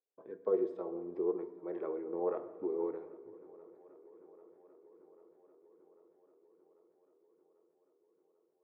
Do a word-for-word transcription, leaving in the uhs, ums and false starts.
E poi ci sta un giorno in cui magari lavori un ora, due ore.